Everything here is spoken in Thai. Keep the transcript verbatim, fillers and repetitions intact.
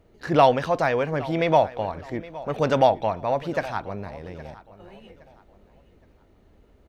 คือเราไม่เข้าใจว่าทำไมพี่ไม่บอกก่อนคือมันควรจะบอกก่อนเพราะว่าพี่จะขาดวันไหนอะไรอย่างเงี้ย